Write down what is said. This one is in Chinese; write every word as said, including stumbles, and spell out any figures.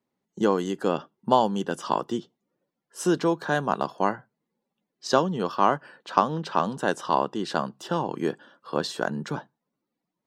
有一个茂密的草地，四周开满了花儿。小女孩常常在草地上跳跃和旋转。